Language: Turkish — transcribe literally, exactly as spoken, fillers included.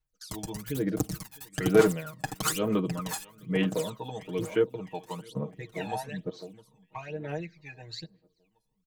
bulduğum için de gidip söylerim yani. Hocam dedim hani mail falan atalım okula bir şey yapalım toplanıp sınıf. Olmasın mı dersin? Halen aynı fikirde misin?